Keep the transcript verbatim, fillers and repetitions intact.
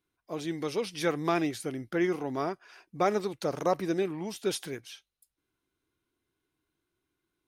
Els invasors germànics de l'Imperi Romà van adoptar ràpidament l'ús d'estreps.